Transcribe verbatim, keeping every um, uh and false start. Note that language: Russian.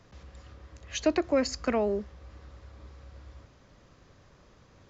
что такое скроу